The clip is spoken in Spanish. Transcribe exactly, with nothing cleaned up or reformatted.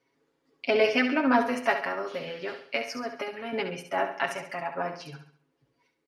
El ejemplo más destacado de ello es su eterna enemistad hacia Caravaggio.